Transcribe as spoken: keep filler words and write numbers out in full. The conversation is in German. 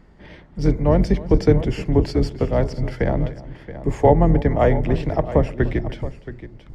Sind neunzig Prozent des Schmutzes bereits entfernt, bevor man mit dem eigentlichen Abwasch beginnt.